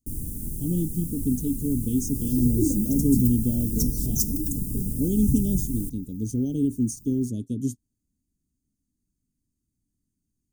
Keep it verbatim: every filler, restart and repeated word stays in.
How many people can take care of basic animals other than a dog or a cat? Or anything else you can think of. There's a lot of different skills like that. Just